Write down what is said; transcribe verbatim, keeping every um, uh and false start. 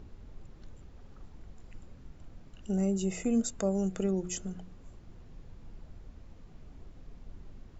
найди фильм с павлом прилучным